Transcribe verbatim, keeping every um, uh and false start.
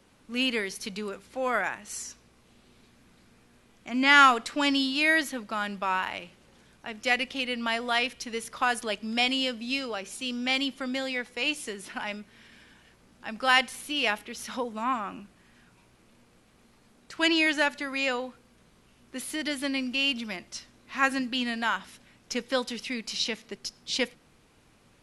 leaders to do it for us. And now twenty years have gone by. I've dedicated my life to this cause like many of you. I see many familiar faces I'm, I'm glad to see after so long. twenty years after Rio, the citizen engagement hasn't been enough to filter through to shift the t- shift